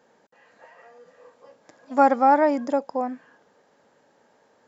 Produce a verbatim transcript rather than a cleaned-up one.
варвара и дракон